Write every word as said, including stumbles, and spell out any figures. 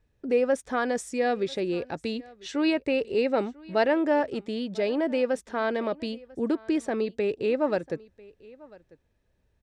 देवस्थानस्य विषये अपि श्रूयते एवं वरङ्ग इति जैनदेवस्थानमपि उडुपि समीपे एव वर्तते।